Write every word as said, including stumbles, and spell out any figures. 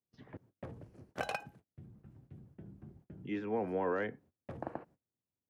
Use one more, right?